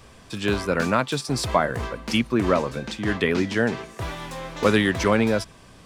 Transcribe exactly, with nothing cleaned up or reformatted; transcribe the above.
Messages that are not just inspiring, but deeply relevant to your daily journey. Whether you're joining us